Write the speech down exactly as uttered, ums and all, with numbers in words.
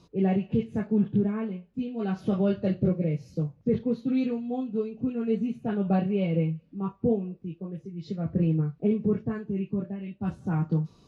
e la ricchezza culturale stimola a sua volta il progresso, per costruire un mondo in cui non esistano barriere, ma ponti, come si diceva prima. È importante ricordare il passato.